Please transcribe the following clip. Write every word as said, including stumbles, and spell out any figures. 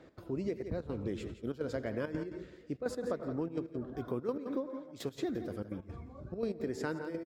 jurídica que tengan son de ellos, que no se la saca a nadie, y pasa el patrimonio económico y social de esta familia. Muy interesante.